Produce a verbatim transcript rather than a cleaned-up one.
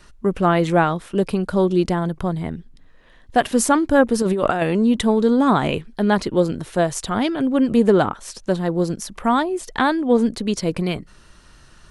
replies Ralph, looking coldly down upon him. "That for some purpose of your own you told a lie, and that it wasn't the first time and wouldn't be the last, that I wasn't surprised and wasn't to be taken in."